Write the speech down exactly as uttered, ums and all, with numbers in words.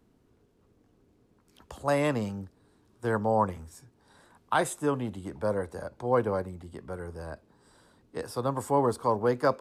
planning their mornings. I still need to get better at that. Boy, do I need to get better at that. Yeah, so number four was called Wake Up